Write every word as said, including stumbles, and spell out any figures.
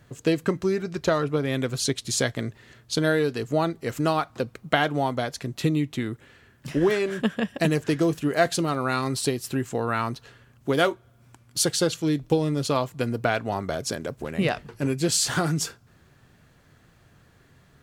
If they've completed the towers by the end of a sixty-second scenario, they've won. If not, the bad wombats continue to win. And if they go through X amount of rounds, say it's three, four rounds, without successfully pulling this off, then the bad wombats end up winning. Yeah. And it just sounds...